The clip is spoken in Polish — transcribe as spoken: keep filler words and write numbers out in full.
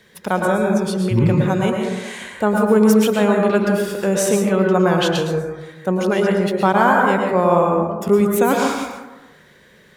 w Pradze, nazywa się Milk and Honey. Tam w ogóle nie sprzedają biletów single dla mężczyzn. Tam można iść jakieś para jako trójca.